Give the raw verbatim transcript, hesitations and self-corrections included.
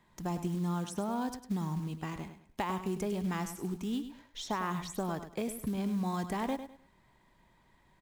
و دینارزاد نام میبره. به عقیده مسعودی شهرزاد اسم مادر